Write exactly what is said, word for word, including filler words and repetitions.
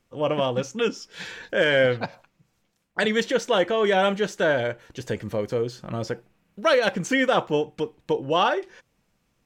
one of our listeners. Um, and he was just like, oh yeah, I'm just uh, just taking photos. And I was like, right, I can see that, but but but why?